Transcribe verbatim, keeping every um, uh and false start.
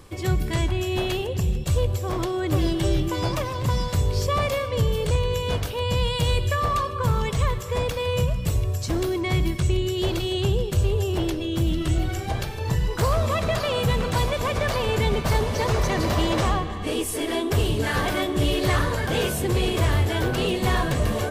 जो करे ठिठोली, शर्मीले खेतों को ढक ले चूनर पीली पीली। घूंघट में रंग पनघट में रंग चम चम चमकीला, देश रंगीला रंगीला, देश मेरा रंगीला।